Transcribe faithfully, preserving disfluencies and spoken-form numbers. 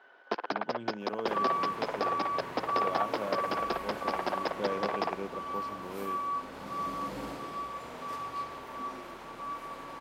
Uno como ingeniero electrónico se, se basa en otras cosas, busca es aprender otras cosas, no de